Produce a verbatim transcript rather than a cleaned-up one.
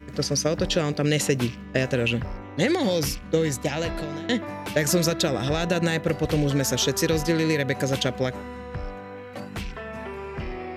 To som sa otočila, on tam nesedí. A ja teda, že nemohol dojsť ďaleko, ne? Tak som začala hľadať najprv, potom už sme sa všetci rozdelili, Rebeka začala plakať.